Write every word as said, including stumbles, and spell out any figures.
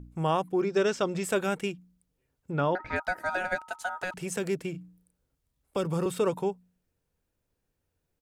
मां पूरी तरह समुझी सघां थी। नओं खेत ॻोल्हण में त चिंता थी सघे थी, पर भरोसो रखो।